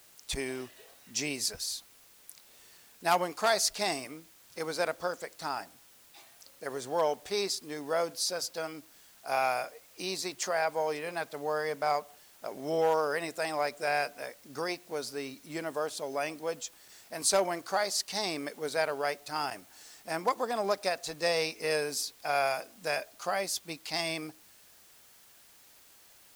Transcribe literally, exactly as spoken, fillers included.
to Jesus. Now, when Christ came, it was at a perfect time. There was world peace, new road system, uh, easy travel. You didn't have to worry about uh, war or anything like that. Uh, Greek was the universal language. And so when Christ came, it was at a right time. And what we're going to look at today is uh, that Christ became